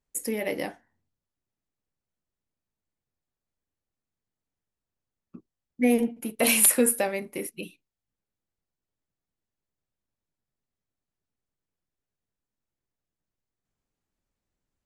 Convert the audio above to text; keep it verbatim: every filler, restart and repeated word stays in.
estudiar allá. Veintitrés justamente, sí.